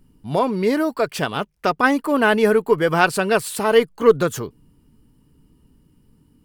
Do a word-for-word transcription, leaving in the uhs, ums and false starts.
म मेरो कक्षामा तपाईँको नानीहरूको व्यवहारसँग साह्रै क्रुद्ध छु!